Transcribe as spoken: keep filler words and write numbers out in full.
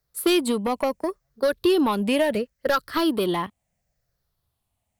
ସେ ଯୁବକକୁ ଗୋଟିଏ ମନ୍ଦିରରେ ରଖାଇଦେଲା।